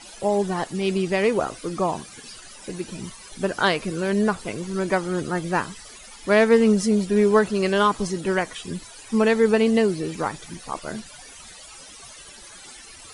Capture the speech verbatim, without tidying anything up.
"All that may be very well for Gauls," said the king, "but I can learn nothing from a government like that, where everything seems to be working in an opposite direction from what everybody knows is right and proper."